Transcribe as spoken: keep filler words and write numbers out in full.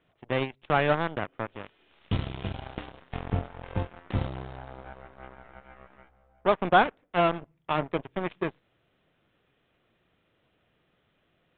Today, try your hand at project. Welcome back. Um, I'm going to finish this